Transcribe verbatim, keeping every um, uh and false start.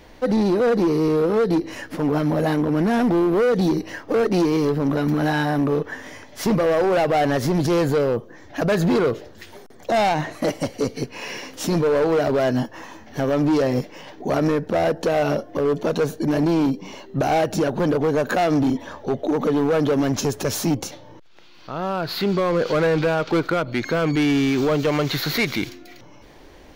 Odi odi odi fungua mlango mwanangu odi odi fungua mlango. Simba waula bwana, si mchezo. Habari Biro. Ah Simba waula bwana. Nakwambia eh, wamepata wamepata nani bahati ya kwenda kuweka kambi huko kwenye uwanja wa Manchester City. Ah, Simba wanaenda kuweka kambi uwanja wa Manchester City.